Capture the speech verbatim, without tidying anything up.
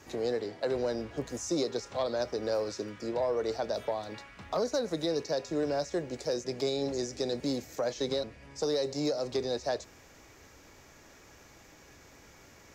community. Everyone who can see it just automatically knows, and you already have that bond. I'm excited for getting the tattoo remastered because the game is going to be fresh again. So the idea of getting a tattoo